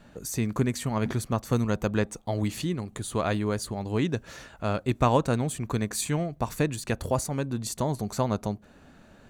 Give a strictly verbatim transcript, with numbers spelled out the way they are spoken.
C'est une connexion avec le smartphone ou la tablette en Wi-Fi, donc que ce soit iOS ou Android. Euh, et Parrot annonce une connexion parfaite jusqu'à trois cents mètres de distance. Donc ça, on attend